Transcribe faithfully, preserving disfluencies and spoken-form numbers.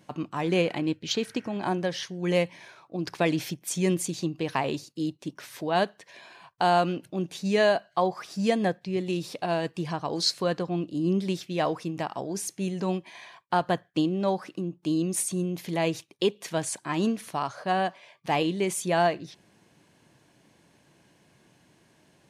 haben alle eine Beschäftigung an der Schule und qualifizieren sich im Bereich Ethik fort. Und hier, auch hier natürlich die Herausforderung ähnlich wie auch in der Ausbildung, aber dennoch in dem Sinn vielleicht etwas einfacher, weil es ja, ich